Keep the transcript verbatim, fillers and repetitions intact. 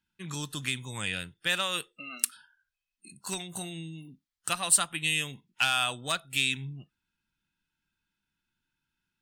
yung go-to game ko ngayon. Pero, mm. kung kung kakausapin nyo yung uh, what game